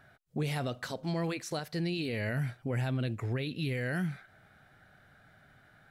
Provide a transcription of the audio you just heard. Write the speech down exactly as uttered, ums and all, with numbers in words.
We have a couple more weeks left in the year. We're having a great year.